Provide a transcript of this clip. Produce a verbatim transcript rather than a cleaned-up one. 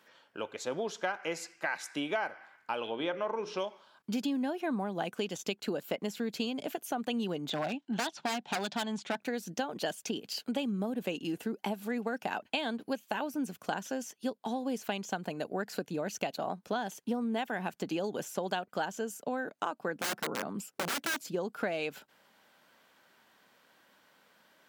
Lo que se busca es castigar al gobierno ruso. Did you know you're more likely to stick to a fitness routine if it's something you enjoy? That's why Peloton instructors don't just teach. They motivate you through every workout. And with thousands of classes, you'll always find something that works with your schedule. Plus, you'll never have to deal with sold-out classes or awkward locker rooms. The workouts you'll crave.